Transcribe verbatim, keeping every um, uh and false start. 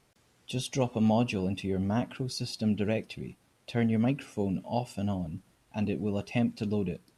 Just drop a module into your macro system directory, turn your microphone off and on, and it will attempt to load it.